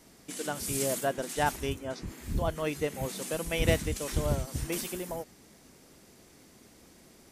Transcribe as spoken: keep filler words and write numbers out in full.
dito lang si uh, Brother Jack Daniels to annoy them also. Pero may red dito. So uh, basically,